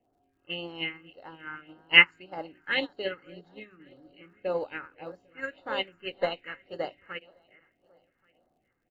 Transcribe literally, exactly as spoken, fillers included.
and um, actually had an unfilled in June, and so I, I was still trying to get back up to that playoff.